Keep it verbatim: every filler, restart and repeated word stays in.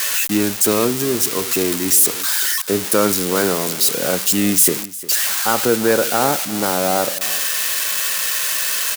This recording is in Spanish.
Y entonces, ok, listo. Entonces, bueno, vamos, aquí dice, aprender a nadar.